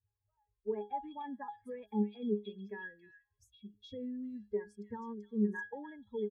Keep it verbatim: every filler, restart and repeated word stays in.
where everyone's up for it and anything goes. Shoes, dirty dancing and that all-important